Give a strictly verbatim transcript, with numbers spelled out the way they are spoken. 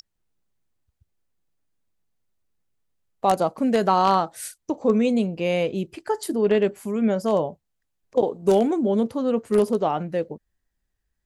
맞아. 근데 나 또 고민인 게 이 피카츄 노래를 부르면서 또 너무 모노톤으로 불러서도 안 되고